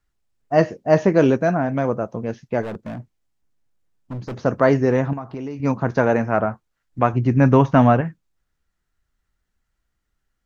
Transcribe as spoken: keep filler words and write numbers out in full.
ऐसे ऐसे कर लेते हैं ना, मैं बताता हूँ कैसे क्या करते हैं। हम सब सरप्राइज दे रहे हैं, हम अकेले ही क्यों खर्चा करें सारा। बाकी जितने दोस्त हैं हमारे।